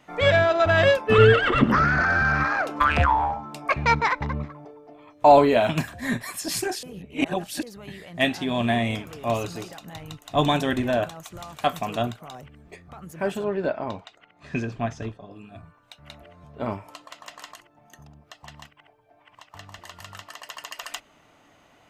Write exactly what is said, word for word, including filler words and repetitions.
Oh yeah. Enter your name. Oh, this is. Oh, mine's already there. Have fun, Dan. How's yours already there? Oh, because it's my save file, isn't it? Oh.